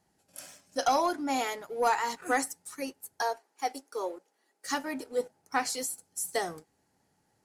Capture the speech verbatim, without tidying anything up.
The old man wore a breastplate of heavy gold, covered with precious stones.